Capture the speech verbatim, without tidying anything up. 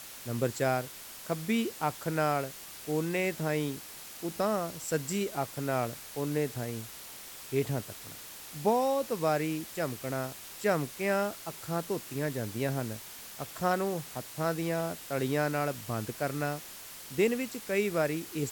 Number चार, खब्बी अख नाल कोने थाई उतां सज्जी अख नाल कोने थाई हेठां तकना। बहुत वारी झमकना झमकियां अखां धोतीਆਂ ਜਾਂਦੀਆਂ ਹਨ। अखां नूं हत्थां दीयां तलियां नाल बंद करना। दिन विच कई वारी इस